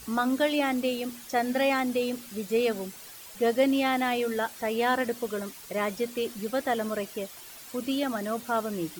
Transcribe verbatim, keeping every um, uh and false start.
മംഗൾയാന്റെയും ചന്ദ്രയാന്റെയും വിജയവും ഗഗൻയാനായുള്ള തയ്യാറെടുപ്പുകളും രാജ്യത്തെ യുവതലമുറയ്ക്ക് പുതിയ മനോഭാവമേകി.